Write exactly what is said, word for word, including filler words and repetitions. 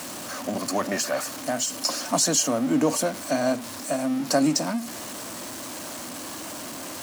onder het woord misdrijf. Juist. Astrid Storm, uw dochter, uh, um, Talita?